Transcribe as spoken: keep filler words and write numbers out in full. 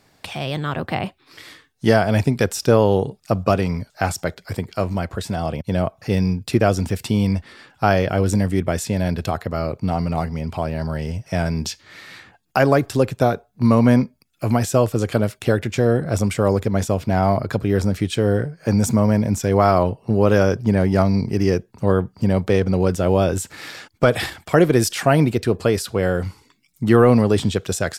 okay and not okay. Yeah. And I think that's still a budding aspect, I think, of my personality. You know, in two thousand fifteen, I, I was interviewed by C N N to talk about non-monogamy and polyamory. And I like to look at that moment of myself as a kind of caricature, as I'm sure I'll look at myself now a couple of years in the future in this moment and say, wow, what a, you know, young idiot or, you know, babe in the woods I was. But part of it is trying to get to a place where your own relationship to sex